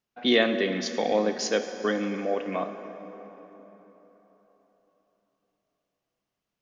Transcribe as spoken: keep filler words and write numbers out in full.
Happy endings for all except Bryn Mortimer.